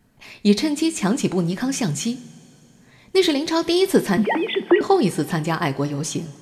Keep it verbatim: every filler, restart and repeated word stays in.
也趁机抢起部尼康相机。那是林超第一次参，后一次参加爱国游行。